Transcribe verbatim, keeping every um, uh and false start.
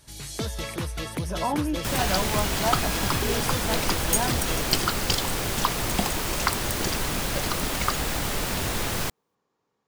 The only shadow was that of the creation that began.